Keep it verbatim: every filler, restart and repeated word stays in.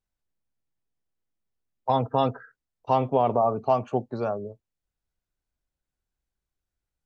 Tank tank. Tank vardı abi. Tank çok güzeldi.